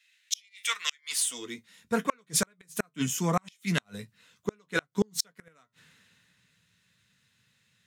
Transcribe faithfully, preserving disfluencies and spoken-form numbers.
Ritornò in Missouri per quello che sarebbe stato il suo rush finale, quello che la consacrerà